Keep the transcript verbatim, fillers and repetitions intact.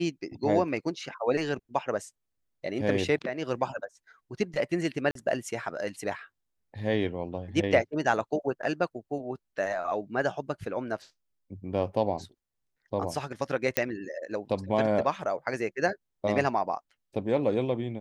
أكيد ب جوّه حلو. ما يكونش حواليه غير بحر بس، يعني أنت مش هايل. شايف بعينيك غير بحر بس، وتبدأ تنزل تمارس بقى السياحة بقى السباحة. هايل والله، دي هايل. بتعتمد على قوة قلبك وقوة أو مدى حُبّك في العوم نفسه. ده طبعًا، طبعًا. أنصحك الفترة الجاية تعمل لو طب سافرت ما بحر أو حاجة زي كده، نعملها آه. مع بعض. طب يالّا، يالّا بينا.